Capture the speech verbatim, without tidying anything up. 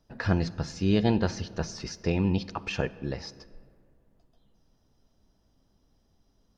kann es passieren, dass sich das System nicht abschalten lässt.